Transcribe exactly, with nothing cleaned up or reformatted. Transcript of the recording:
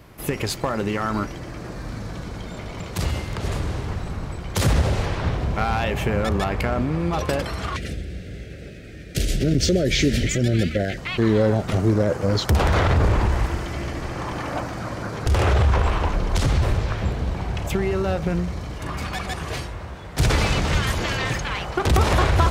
thickest part of the armor. I feel like a muppet. Then somebody shooting from in the back too. I don't know who that was. three eleven.